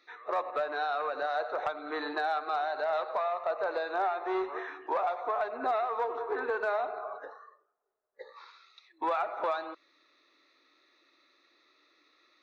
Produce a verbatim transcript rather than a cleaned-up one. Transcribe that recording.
ربنا ولا تحملنا ما لا طاقة لنا به واعف عنا واغفر لنا واعف عنا